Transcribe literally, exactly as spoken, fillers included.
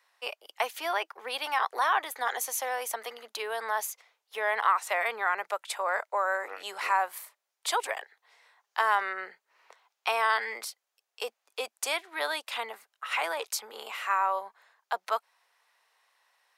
I feel like reading out loud is not necessarily something you do unless you're an author and you're on a book tour or you have children. Um, and it it did really kind of highlight to me how a book